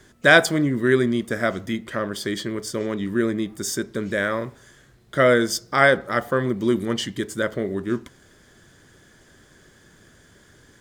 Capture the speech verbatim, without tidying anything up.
That's when you really need to have a deep conversation with someone. You really need to sit them down, because I, I firmly believe once you get to that point where you're